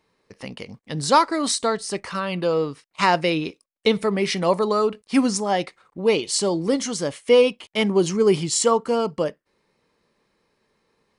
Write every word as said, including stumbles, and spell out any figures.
thinking. And Zakro starts to kind of have a information overload. He was like, wait, so Lynch was a fake and was really Hisoka, but